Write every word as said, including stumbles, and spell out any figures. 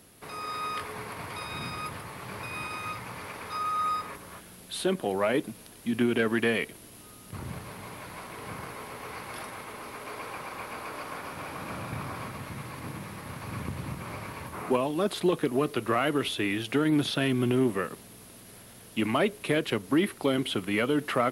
Simple, right? You do it every day. Well, let's look at what the driver sees during the same maneuver. You might catch a brief glimpse of the other truck